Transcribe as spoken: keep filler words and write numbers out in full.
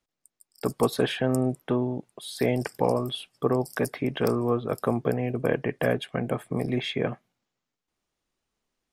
The procession to Saint Paul's Pro Cathedral was accompanied by a detachment of militia.